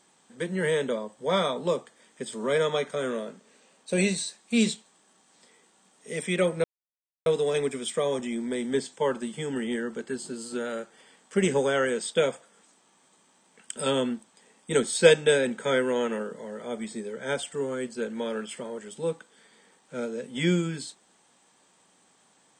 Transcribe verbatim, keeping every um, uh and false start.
bitten your hand off. Wow, look, it's right on my Chiron. So he's, he's if you don't know the language of astrology, you may miss part of the humor here, but this is uh, pretty hilarious stuff. Um, you know, Sedna and Chiron are, are obviously they're asteroids that modern astrologers look, uh, that use